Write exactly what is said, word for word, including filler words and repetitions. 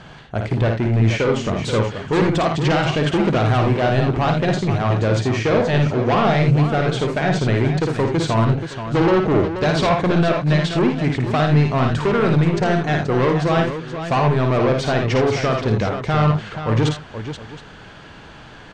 uh, conducting these shows from. So we're going to talk to Josh next week about how he got into podcasting, how he does his show, and why he found it so fascinating to focus on the local. That's all coming up next week. You can find me on Twitter in the meantime at The Rogues Life. Follow me on my website, joel sharpton dot com, or just... Or just